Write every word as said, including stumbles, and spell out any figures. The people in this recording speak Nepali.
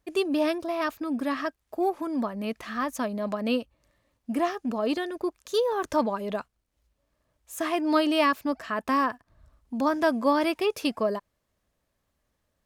यदि ब्याङ्कलाई आफ्नो ग्राहक को हुन् भन्ने थाहा छैन भने ग्राहक भइरहनुको के अर्थ भयो र? सायद मैले आफ्नो खाता बन्द गरेकै ठिक होला।